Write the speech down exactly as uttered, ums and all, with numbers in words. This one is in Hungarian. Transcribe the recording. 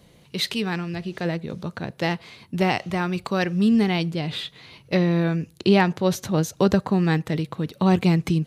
és kívánom nekik a legjobbakat. De, de, de amikor minden egyes ö, ilyen poszthoz oda kommentelik, hogy Argentin